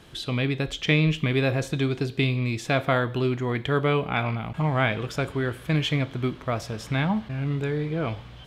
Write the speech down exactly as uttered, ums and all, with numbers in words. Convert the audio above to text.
So maybe that's changed. Maybe that has to do with this being the Sapphire Blue Droid Turbo. I don't know. All right, looks like we're finishing up the boot process now. And there you go.